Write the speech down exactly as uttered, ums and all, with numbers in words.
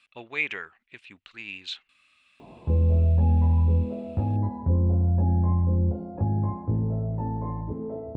A waiter, if you please.